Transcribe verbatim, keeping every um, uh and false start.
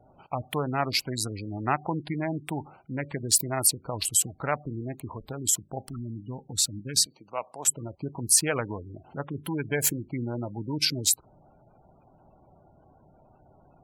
a to je naročito izraženo na kontinentu. Neke destinacije kao što su u Krapini, neki hoteli su popunjeni do osamdeset dva posto na tijekom cijele godine. Dakle, tu je definitivno jedna budućnost.